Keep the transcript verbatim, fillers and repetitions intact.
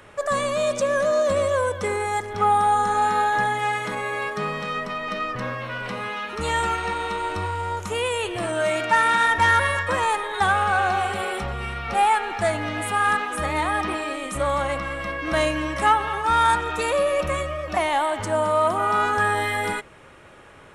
Thấy chữ yêu tuyệt vời, nhưng khi người ta đã quên lời, đêm tình sang sẽ đi rồi, mình không ngon chỉ cánh bèo trôi.